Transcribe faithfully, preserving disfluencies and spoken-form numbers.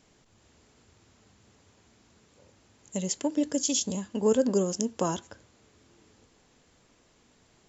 республика чечня город грозный парк